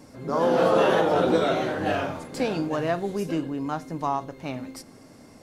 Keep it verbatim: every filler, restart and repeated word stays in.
No. Team, whatever we do, we must involve the parents.